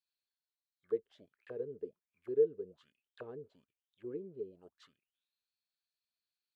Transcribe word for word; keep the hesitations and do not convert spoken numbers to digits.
வெட்சி கரந்தை விரல் வஞ்சி காஞ்சி யுழிஞை நொச்சி